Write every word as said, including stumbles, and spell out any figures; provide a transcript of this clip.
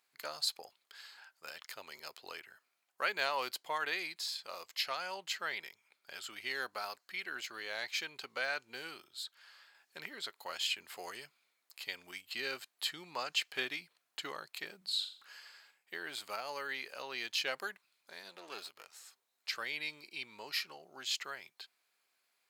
gospel. That coming up later. Right now it's part eight of child training, as we hear about Peter's reaction to bad news. And here's a question for you. Can we give too much pity to our kids? Here's Valerie Elliott Shepard and Elizabeth, training emotional restraint.